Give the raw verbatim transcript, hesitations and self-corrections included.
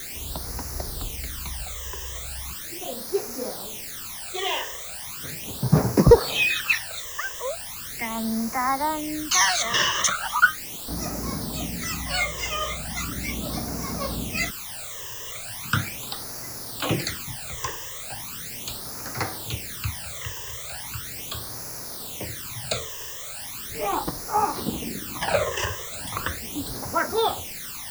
Dun, dun, dun, dun. Yeah. Oh.